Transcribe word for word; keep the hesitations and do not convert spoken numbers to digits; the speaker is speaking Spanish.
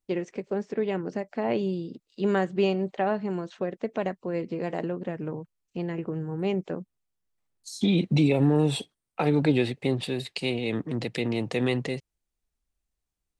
Quiero es que construyamos acá y, y más bien trabajemos fuerte para poder llegar a lograrlo en algún momento. Sí, digamos, algo que yo sí pienso es que independientemente